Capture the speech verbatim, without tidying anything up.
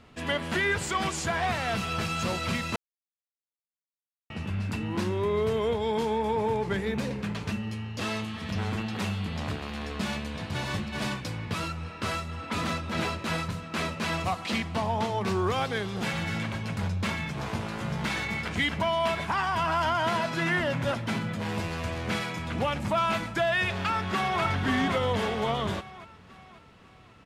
Me feel so sad, so keep oh baby. I keep on running, keep on hiding. One fine day I'm gonna be the one.